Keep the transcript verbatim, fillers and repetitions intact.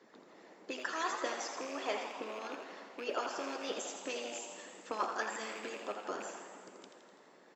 Because the school has grown, we also need space for assembly purpose.